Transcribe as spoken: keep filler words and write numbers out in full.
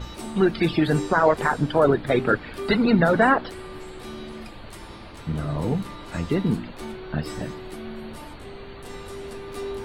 Blue tissues and flower pattern toilet paper. Didn't you know that? No, I didn't, I said.